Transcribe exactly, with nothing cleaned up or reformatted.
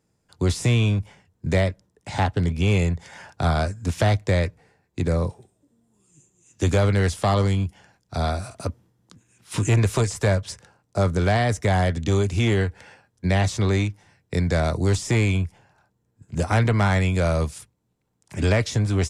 We're seeing that happen again. Uh, the fact that, you know, the governor is following uh, a, in the footsteps of the last guy to do it here nationally, and uh, we're seeing the undermining of elections. We're